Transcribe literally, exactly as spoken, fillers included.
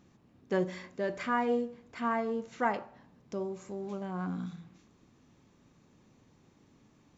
the the Thai Thai fried tofu lah